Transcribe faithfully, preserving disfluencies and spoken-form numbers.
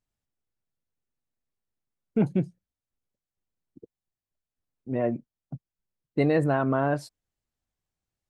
Mira, tienes nada más